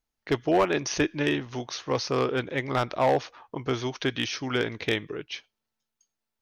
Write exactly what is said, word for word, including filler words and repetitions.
Geboren in Sydney, wuchs Russell in England auf und besuchte die Schule in Cambridge.